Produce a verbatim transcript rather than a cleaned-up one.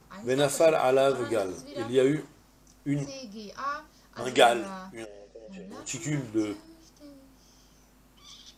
Venafal alav gal. Il y a eu une, un gal, une, une ticule de,